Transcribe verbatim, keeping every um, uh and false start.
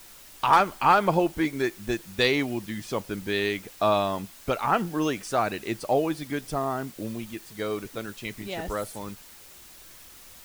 I'm I'm hoping that, that they will do something big, um, but I'm really excited. It's always a good time when we get to go to Thunder Championship yes. Wrestling.